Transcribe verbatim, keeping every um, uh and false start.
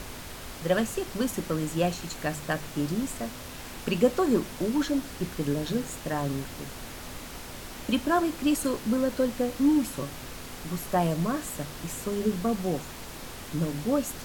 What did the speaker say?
Дровосек высыпал из ящичка остатки риса, приготовил ужин и предложил страннику. Приправой к рису было только мисо, густая масса из соевых бобов, но гость